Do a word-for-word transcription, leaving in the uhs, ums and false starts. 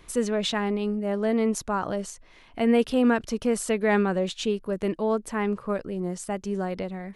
faces were shining, their linen spotless, and they came up to kiss their grandmother's cheek with an old-time courtliness that delighted her.